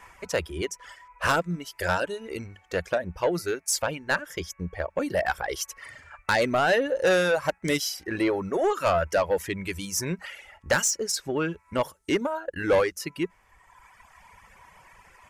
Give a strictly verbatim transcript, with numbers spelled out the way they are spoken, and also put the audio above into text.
Weiter geht's, haben mich gerade in der kleinen Pause zwei Nachrichten per Eule erreicht. Einmal äh, hat mich Leonora darauf hingewiesen, dass es wohl noch immer Leute gibt,